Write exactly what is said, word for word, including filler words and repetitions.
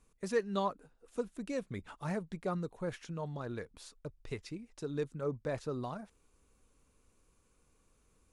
Is it not, for, forgive me, I have begun the question on my lips, a pity to live no better life?